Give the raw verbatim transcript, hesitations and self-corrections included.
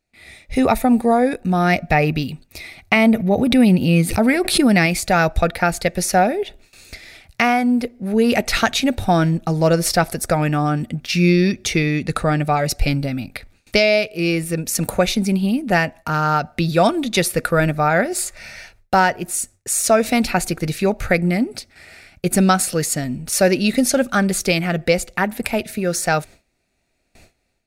who are from Grow My Baby. And what we're doing is a real Q and A style podcast episode. And we are touching upon a lot of the stuff that's going on due to the coronavirus pandemic. There is some questions in here that are beyond just the coronavirus, but it's so fantastic that if you're pregnant, it's a must listen so that you can sort of understand how to best advocate for yourself.